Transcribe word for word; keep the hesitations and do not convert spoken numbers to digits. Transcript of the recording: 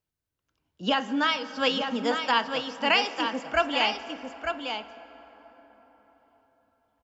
Я знаю своих недостатков, стараюсь их исправлять.